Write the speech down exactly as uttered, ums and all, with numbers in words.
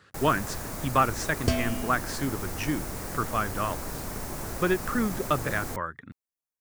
Once, he bought a second-hand black suit of a Jew for five dollars, but it proved a bad bargain.